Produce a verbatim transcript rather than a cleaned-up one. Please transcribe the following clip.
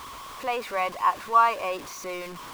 Place red at Y eight soon.